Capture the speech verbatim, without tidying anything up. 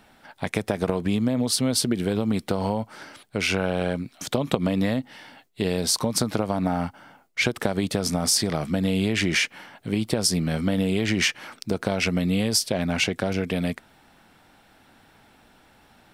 A keď tak robíme, musíme si byť vedomí toho, že v tomto mene je skoncentrovaná všetká víťazná sila. V mene Ježiš víťazíme, v mene Ježiš dokážeme niesť aj naše každodenné